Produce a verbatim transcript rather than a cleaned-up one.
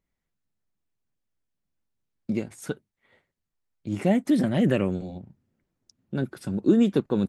いや、そ、意外とじゃないだろう、もう。なんかさ、もうウニとかも